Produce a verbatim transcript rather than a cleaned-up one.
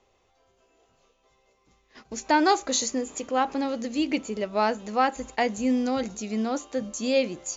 установка шестнадцатиклапанного двигателя ваз двадцать один ноль девяносто девять